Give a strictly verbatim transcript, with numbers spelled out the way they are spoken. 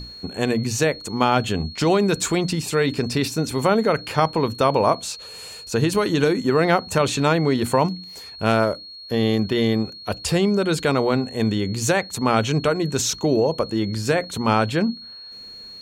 an exact margin. Join the twenty-three contestants. We've only got a couple of double-ups. So here's what you do. You ring up, tell us your name, where you're from, uh, and then a team that is going to win and the exact margin. Don't need the score, but the exact margin.